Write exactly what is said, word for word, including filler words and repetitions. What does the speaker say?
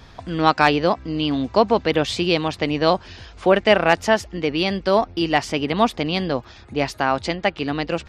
no ha caído ni un copo, pero sí hemos tenido fuertes rachas de viento y las seguiremos teniendo de hasta ochenta kilómetros